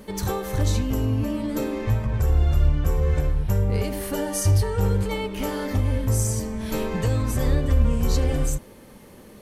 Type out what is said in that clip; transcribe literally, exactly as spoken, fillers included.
Trop fragile, efface toutes les caresses dans un dernier geste.